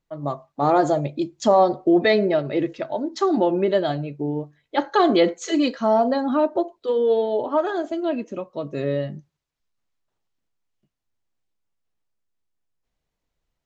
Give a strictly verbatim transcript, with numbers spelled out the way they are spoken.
막 말하자면 이천오백 년 이렇게 엄청 먼 미래는 아니고 약간 예측이 가능할 법도 하다는 생각이 들었거든.